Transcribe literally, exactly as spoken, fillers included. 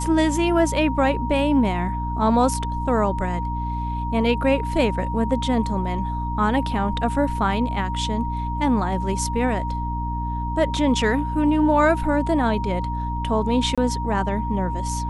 Lizzie was a bright bay mare, almost thoroughbred, and a great favorite with the gentlemen on account of her fine action and lively spirit. But Ginger, who knew more of her than I did, told me she was rather nervous.